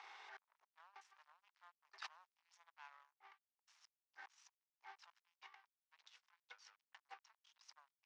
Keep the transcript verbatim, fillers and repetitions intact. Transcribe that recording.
Notice that only come with twelve leaves in a barrel. Top of the which freezes and the touch of smoke.